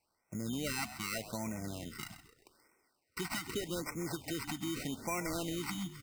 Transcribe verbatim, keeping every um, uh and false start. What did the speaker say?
and a new app for iPhone and Android. This is Kid Link's music distribution, fun and easy.